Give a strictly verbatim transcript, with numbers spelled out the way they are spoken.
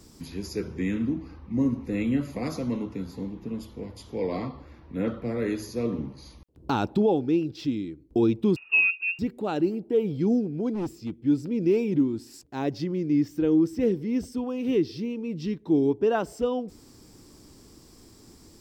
recebendo, mantenha, faça a manutenção do transporte escolar, né, para esses alunos. Atualmente, oito de quarenta e um municípios mineiros administram o serviço em regime de cooperação